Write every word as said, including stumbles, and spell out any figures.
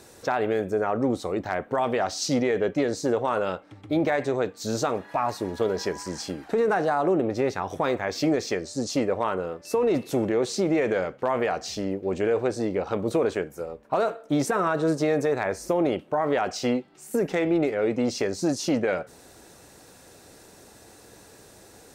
家里面真的要入手一台 Bravia 系列的电视的话呢，应该就会直上八十五寸的显示器。推荐大家，如果你们今天想要换一台新的显示器的话呢 ，Sony 主流系列的 Bravia 七，我觉得会是一个很不错的选择。好的，以上啊就是今天这台 Sony Bravia 七 四 K Mini L E D 显示器的